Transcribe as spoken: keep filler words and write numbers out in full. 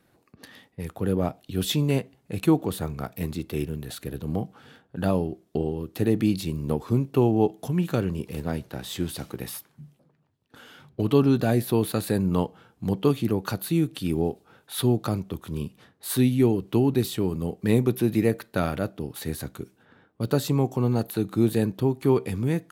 これは芳根京子さんが演じているんですけれども、ラオテレビ人の奮闘をコミカルに描いた秀作です。踊る大捜査線の本広克行を総監督に、水曜どうでしょうの名物ディレクターらと制作。私もこの夏偶然東京 エムエック